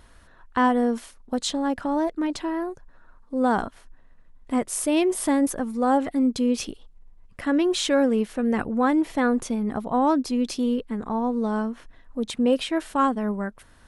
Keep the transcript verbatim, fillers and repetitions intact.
Out of, what shall I call it, my child? Love. That same sense of love and duty, coming surely from that one fountain of all duty and all love, which makes your Father work